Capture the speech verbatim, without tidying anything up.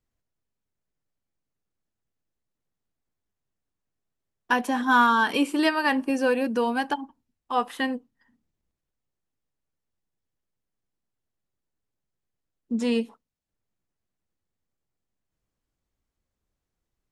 अच्छा हाँ, इसलिए मैं कंफ्यूज हो रही हूँ दो में तो। ऑप्शन। जी।